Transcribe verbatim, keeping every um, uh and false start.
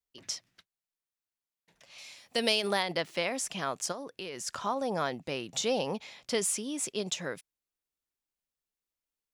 The Mainland Affairs Council is calling on Beijing to cease interference